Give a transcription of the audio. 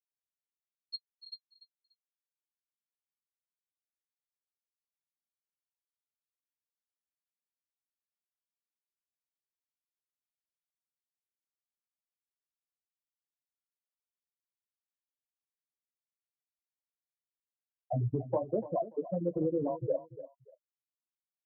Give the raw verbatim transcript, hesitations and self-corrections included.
And this podcast is a little longer.